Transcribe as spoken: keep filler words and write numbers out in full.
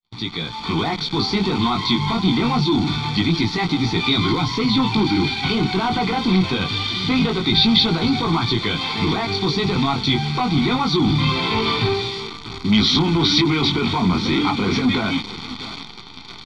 No Expo Center Norte, Pavilhão Azul, de vinte e sete de setembro a seis de outubro. Entrada gratuita. Feira da Pechincha da Informática, no Expo Center Norte, Pavilhão Azul. Mizuno Siemens Performance apresenta